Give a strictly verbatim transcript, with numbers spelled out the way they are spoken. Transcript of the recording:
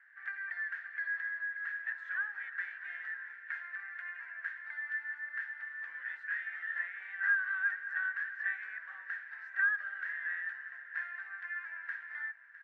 And so we begin. Rudy's laying our hearts on the table, stumbling in.